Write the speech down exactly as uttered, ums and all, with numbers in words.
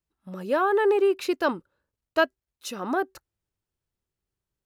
मया न निरीक्षितम्। तत् चमत्कारम्!